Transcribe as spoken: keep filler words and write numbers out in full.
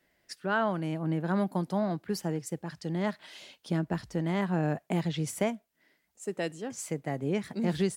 exploit. On est, on est vraiment content, en plus avec ces partenaires, qui est un partenaire euh, R G C. C'est-à-dire C'est-à-dire, mmh. R G C,